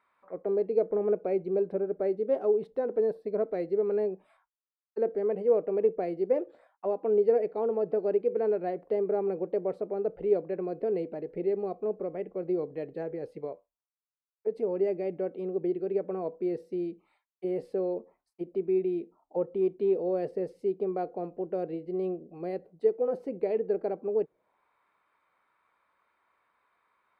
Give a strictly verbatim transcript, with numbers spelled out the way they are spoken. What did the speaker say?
automatic आपण माने पाई Gmail through पाई जिबे आ instant पे शीघ्र पाई जिबे माने पेमेंट हो ऑटोमेटिक पाई जिबे आ आपण निजर अकाउंट मध्य करके पे लाइफ टाइम रा माने गोटे वर्ष पर्यंत फ्री अपडेट मध्य नै पारे फ्री मु आपन प्रोवाइड कर दी अपडेट जहाँ भी आसीबो अछि ओडिया गाइड डॉट इन को विजिट करके आपण ओपीएससी एएसओ सीटीबीडी ओटीटी ओएसएससी किंबा कंप्यूटर रीजनिंग मैथ जे कोनोसी गाइड दरकार आपन को